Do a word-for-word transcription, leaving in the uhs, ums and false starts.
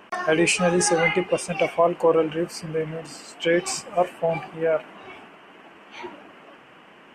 Additionally, seventy percent of all coral reefs in the United States are found here.